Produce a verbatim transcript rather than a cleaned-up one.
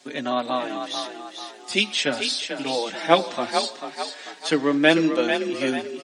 in our lives. Teach us, Lord, help us to remember you